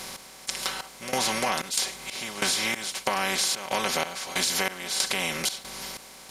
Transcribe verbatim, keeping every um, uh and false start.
More than once, he was used by Sir Oliver for his various schemes.